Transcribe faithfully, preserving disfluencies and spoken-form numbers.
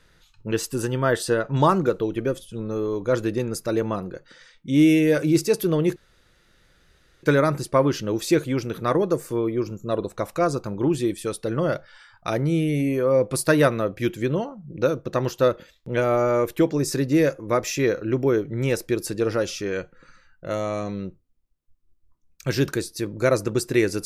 Если ты занимаешься манго, то у тебя каждый день на столе манго. И, естественно, у них толерантность повышена. У всех южных народов, южных народов Кавказа, там, Грузии и все остальное, они постоянно пьют вино, да, потому что э, в теплой среде вообще любое не спиртсодержащее э, жидкость гораздо быстрее зацикливается.